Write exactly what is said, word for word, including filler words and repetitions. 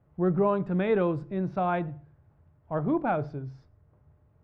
we're growing tomatoes inside our hoop houses.